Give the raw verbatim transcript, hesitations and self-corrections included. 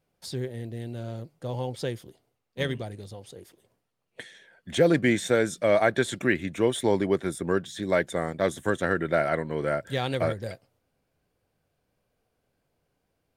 and then uh, go home safely. Everybody goes home safely. Jelly Bee says, uh, I disagree. He drove slowly with his emergency lights on. That was the first I heard of that. I don't know that. Yeah, I never uh, heard that.